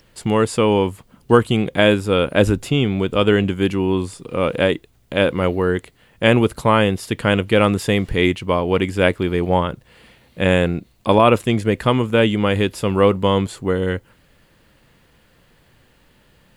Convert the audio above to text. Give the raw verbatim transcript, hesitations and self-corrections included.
It's more so of working as a as a team with other individuals uh, at at my work and with clients to kind of get on the same page about what exactly they want. And a lot of things may come of that. You might hit some road bumps where